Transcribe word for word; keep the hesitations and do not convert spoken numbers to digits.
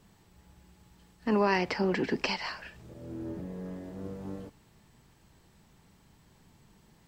And why I told you to get out.